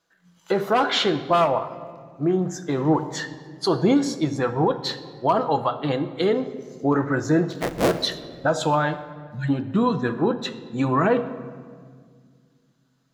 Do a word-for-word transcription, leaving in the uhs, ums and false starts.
A fraction power means a root. So this is a root, one over n. N will represent a root. That's why when you do the root, you write